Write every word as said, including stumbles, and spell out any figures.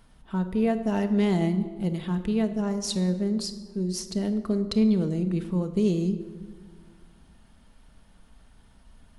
Happy are thy men, and happy are thy servants, who stand continually before thee.